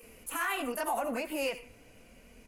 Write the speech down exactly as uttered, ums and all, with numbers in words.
ใช่หนูจะบอกว่าหนูไม่ผิด